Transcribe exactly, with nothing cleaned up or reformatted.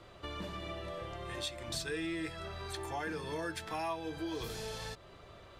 As you can see, it's quite a large pile of wood.